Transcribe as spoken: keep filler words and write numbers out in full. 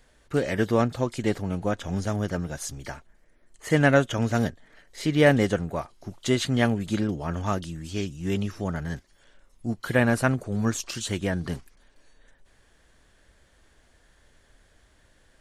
에르도안 터키 대통령과 정상회담을 갖습니다. 세 나라 정상은 시리아 내전과 국제 식량 위기를 완화하기 위해 유엔이 후원하는 우크라이나산 곡물 수출 재개안 등